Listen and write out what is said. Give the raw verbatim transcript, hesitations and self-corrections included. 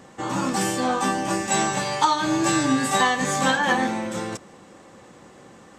So unsatisfied.